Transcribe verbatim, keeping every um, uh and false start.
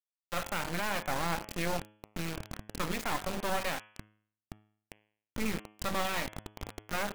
รับปากไม่ได้แต่ว่าซิวส่วนพี่สาวคนโตเนี่ยสบายนะ